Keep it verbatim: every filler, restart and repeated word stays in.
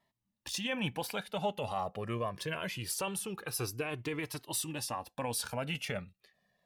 Příjemný poslech tohoto hápodu vám přináší Samsung S S D devět set osmdesát Pro s chladičem.